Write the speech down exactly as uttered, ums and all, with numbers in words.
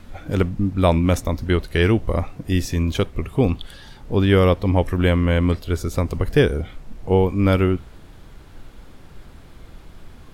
eller bland mest antibiotika i Europa i sin köttproduktion. Och det gör att de har problem med multiresistenta bakterier. Och när du